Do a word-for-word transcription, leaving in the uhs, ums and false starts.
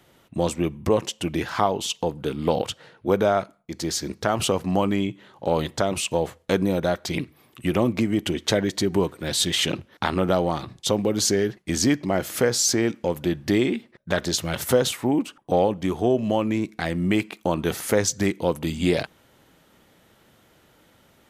must be brought to the house of the Lord, whether it is in terms of money or in terms of any other thing. You don't give it to a charitable organization. Another one, somebody said, is it my first sale of the day that is my first fruit, or the whole money I make on the first day of the year?